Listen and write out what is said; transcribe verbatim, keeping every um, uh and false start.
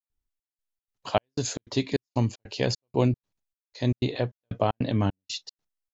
Preise für Tickets vom Verkehrsverbund kennt die App der Bahn immer nicht.